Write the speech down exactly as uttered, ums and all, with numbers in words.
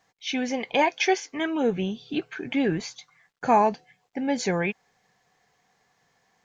She was an actress in a movie he produced called "The Missouri".